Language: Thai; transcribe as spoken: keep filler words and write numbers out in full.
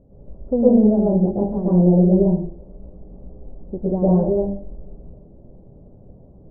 พรุ่งนี้วันวันราชการแล้วหรือยังหยุดยาวด้วย